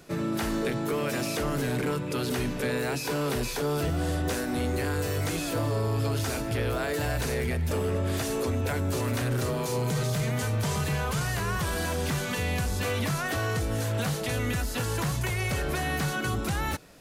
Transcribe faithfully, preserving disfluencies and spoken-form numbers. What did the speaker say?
De corazones rotos, mi pedazo de sol. La niña de mis ojos, la que baila reggaetón con tacones rojos. Y me pone a bailar, la que me hace llorar, la que me hace sufrir, pero no para.